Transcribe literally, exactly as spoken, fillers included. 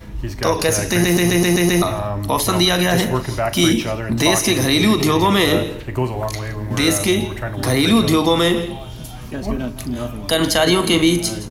तो कह सकते हैं ऑप्शन दिया गया है कि देश के घरेलू उद्योगों में देश के घरेलू उद्योगों में कर्मचारियों के बीच